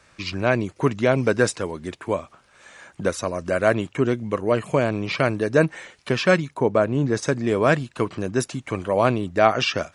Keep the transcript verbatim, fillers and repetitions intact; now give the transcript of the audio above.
ژنانی کوردیان بەدەستەوە گرتووە. دەسەڵاتدارانی تورک بڕوای خۆیان نیشان دەدەن کە شاری کۆبانی لەسەر لێواری کەوتنەدەستی تونڕەوانی داعشە.